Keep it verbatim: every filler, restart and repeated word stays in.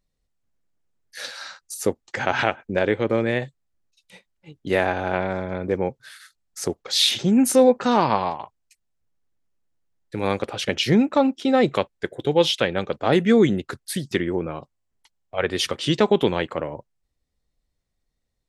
そっか。なるほどね。いやー、でも、そっか、心臓か。でもなんか確かに循環器内科って言葉自体なんか大病院にくっついてるような、あれでしか聞いたことないから。